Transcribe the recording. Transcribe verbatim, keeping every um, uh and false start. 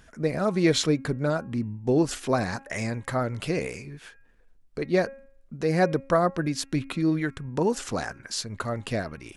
They obviously could not be both flat and concave, but yet they had the properties peculiar to both flatness and concavity.